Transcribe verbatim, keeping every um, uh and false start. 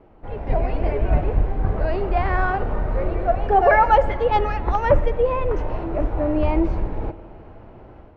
Keep going. Ready, ready? Going down. Ready, going, Go, going. We're almost at the end. We're almost at the end. You're from the end.